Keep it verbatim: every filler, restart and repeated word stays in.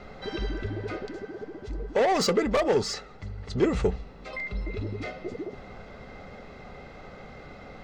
Oh, so many bubbles! It's beautiful.